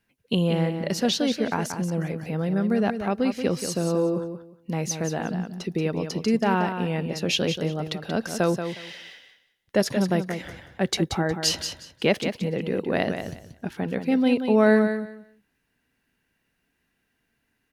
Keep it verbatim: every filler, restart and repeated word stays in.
And especially if you're asking the right family member, that probably feels so nice for them to be able to do that, and especially if they love to cook. So that's kind of like a two-part gift. You can either do it with a friend or family, or